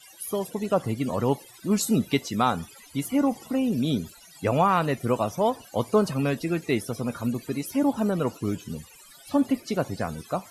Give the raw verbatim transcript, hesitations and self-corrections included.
소비가 되긴 어려울 수는 있겠지만 이 세로 프레임이 영화 안에 들어가서 어떤 장면을 찍을 때 있어서는 감독들이 세로 화면으로 보여주는 선택지가 되지 않을까?